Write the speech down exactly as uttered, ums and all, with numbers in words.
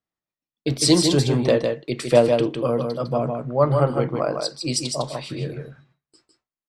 It seems to him that it fell to earth about one hundred miles east of here.